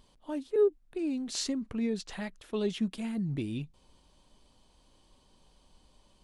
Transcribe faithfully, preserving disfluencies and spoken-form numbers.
Are you being simply as tactful as you can be?